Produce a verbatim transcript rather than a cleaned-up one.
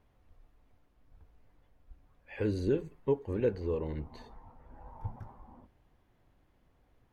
Ḥezzeb uqbel ad d-ḍṛunt.